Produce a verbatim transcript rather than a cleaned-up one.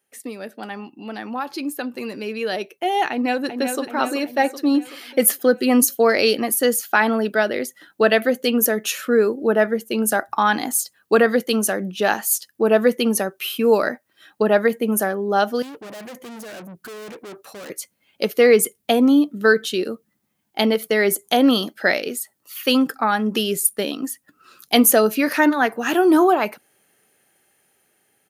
me with when I'm when I'm watching something that maybe like, eh, I know that this will probably affect me. It's Philippians four eight, and it says, finally, brothers, whatever things are true, whatever things are honest, whatever things are just, whatever things are pure, whatever things are lovely, whatever things are of good report, if there is any virtue, and if there is any praise, think on these things. And so if you're kind of like, well, I don't know what I